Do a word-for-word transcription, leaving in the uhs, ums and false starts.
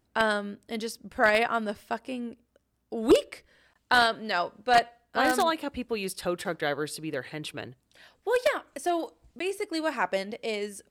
um, and just prey on the fucking weak. Um, no, but um, I just don't like how people use tow truck drivers to be their henchmen. Well, yeah. So basically, what happened is